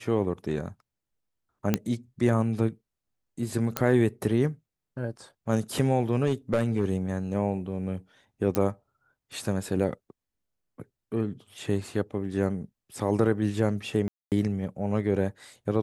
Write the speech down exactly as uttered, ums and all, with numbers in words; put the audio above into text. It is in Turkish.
şey olurdu ya. Hani ilk bir anda izimi kaybettireyim. Evet. Hani kim olduğunu ilk ben göreyim, yani ne olduğunu, ya da işte mesela öl şey yapabileceğim, saldırabileceğim bir şey mi değil mi, ona göre, ya da